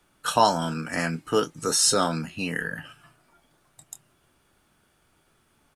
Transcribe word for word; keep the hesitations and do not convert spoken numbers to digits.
column and put the sum here.